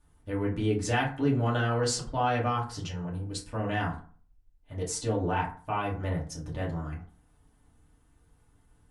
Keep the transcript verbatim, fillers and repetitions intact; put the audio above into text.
There would be exactly one hour's supply of oxygen when he was thrown out, and it still lacked five minutes of the deadline.